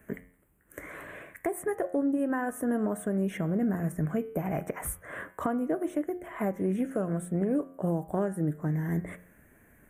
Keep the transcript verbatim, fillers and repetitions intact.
قسمت عمده مراسم ماسونی شامل مراسم‌های درجه است. کاندیدا به شکل تدریجی فراماسونی رو آغاز می‌کنند